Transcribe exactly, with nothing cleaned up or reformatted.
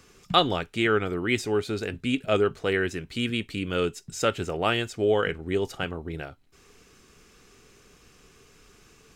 unlock gear and other resources, and beat other players in PvP modes such as Alliance War and Real-Time Arena.